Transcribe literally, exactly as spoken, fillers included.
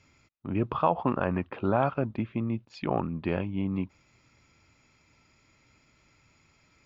Wir brauchen eine klare Definition derjenigen